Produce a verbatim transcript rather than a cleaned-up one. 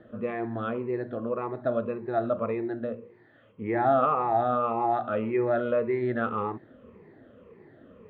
അധ്യായം മാഇദയിലെ തൊണ്ണൂറാമത്തെ വചനത്തിൽ അല്ലാഹ് പറയുന്നുണ്ട്, യാ അയ്യുഹല്ലദീന ആമനൂ